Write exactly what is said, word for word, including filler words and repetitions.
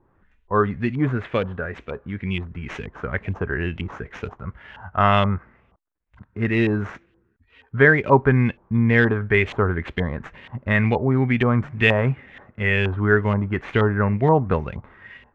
or that uses fudge dice, but you can use D six, so I consider it a D six system. Um, it is very open narrative-based sort of experience, and what we will be doing today is we're going to get started on world building.